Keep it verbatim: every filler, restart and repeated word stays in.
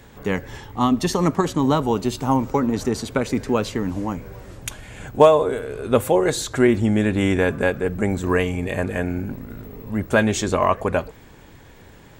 There. Um, just on a personal level, just how important is this, especially to us here in Hawaii? Well, uh, the forests create humidity that, that, that brings rain and, and replenishes our aqueduct.